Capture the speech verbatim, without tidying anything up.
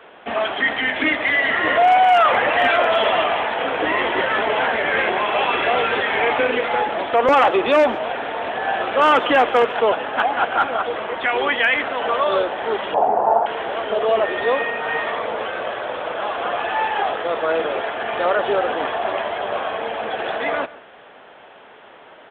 Saluda a la afición. No, qué tonto. Mucha bulla ahí, saluda a la afición. Y ahora sí, ahora sí.